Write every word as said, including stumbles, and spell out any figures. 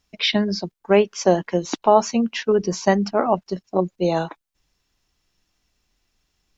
sections of Great Circus passing through the centre of the fovea.